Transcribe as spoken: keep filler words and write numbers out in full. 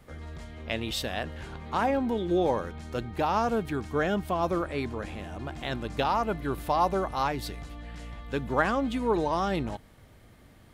And he said, I am the Lord, the God of your grandfather Abraham, and the God of your father Isaac. The ground you are lying on